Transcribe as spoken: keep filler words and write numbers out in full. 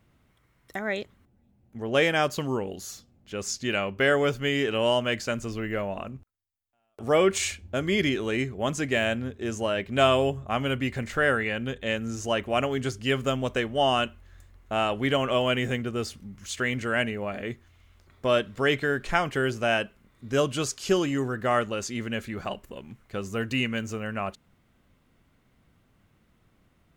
All right. We're laying out some rules. Just, you know, bear with me. It'll all make sense as we go on. Roach immediately, once again, is like, no, I'm going to be contrarian, and is like, why don't we just give them what they want? Uh, we don't owe anything to this stranger anyway. But Breaker counters that they'll just kill you regardless, even if you help them, because they're demons and they're not.